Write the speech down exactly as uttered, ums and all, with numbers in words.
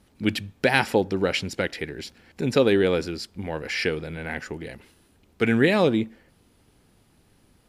which baffled the Russian spectators until they realized it was more of a show than an actual game. But in reality,